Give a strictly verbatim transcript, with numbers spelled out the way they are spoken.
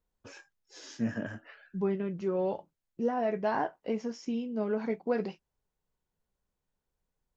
Bueno, yo, la verdad, eso sí, no lo recuerdo.